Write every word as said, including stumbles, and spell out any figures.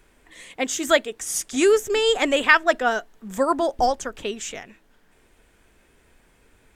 And she's like, excuse me? And they have like a verbal altercation.